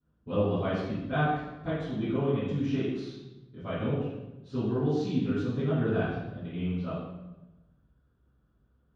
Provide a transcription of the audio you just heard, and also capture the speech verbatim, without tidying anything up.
Well, if I speak back, Pikes will be going in two shakes. If I don't, Silver will see there's something under that, and the game's up.